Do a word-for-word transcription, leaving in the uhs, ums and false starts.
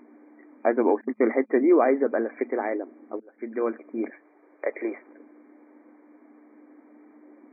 عايز ابقى وصلت للحته دي، وعايز ابقى لفيت العالم او لفيت دول كتير اتليست.